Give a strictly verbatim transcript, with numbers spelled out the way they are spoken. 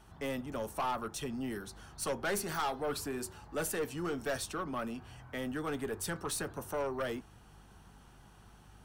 in, you know, five or ten years. So basically how it works is, let's say if you invest your money and you're going to get a ten percent preferred rate